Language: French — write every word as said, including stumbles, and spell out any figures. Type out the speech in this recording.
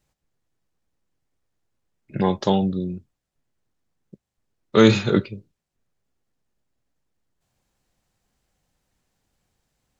N'entendre. Oui, ok.